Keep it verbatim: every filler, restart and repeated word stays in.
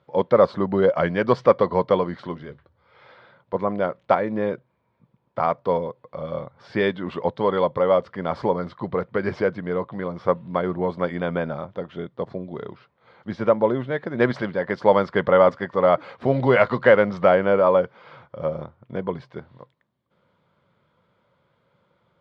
odteraz sľubuje aj nedostatok hotelových služieb. Podľa mňa tajne táto uh, sieť už otvorila prevádzky na Slovensku pred päťdesiatimi rokmi, len sa majú rôzne iné mená, takže to funguje už. Vy ste tam boli už niekedy? Nemyslím v nejakej slovenskej prevádzke, ktorá funguje ako Karen's Diner, ale uh, neboli ste. No.